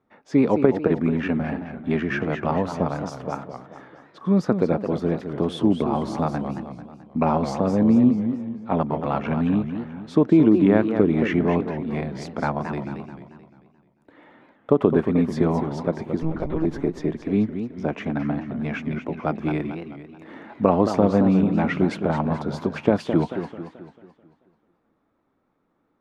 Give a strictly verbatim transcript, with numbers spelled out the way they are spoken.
si opäť priblížime Ježišove blahoslavenstva. Skúsme sa teda pozrieť, kto sú blahoslavení. Blahoslavení alebo blažení sú tí ľudia, ktorých život je spravodlivý. Toto definíciou z katechizmu katolíckej cirkvi začíname dnešný poklad viery. Blahoslavení našli správnu cestu k šťastiu.